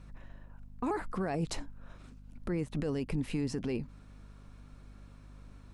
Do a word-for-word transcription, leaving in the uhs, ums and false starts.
"Arkwright," breathed Billy confusedly.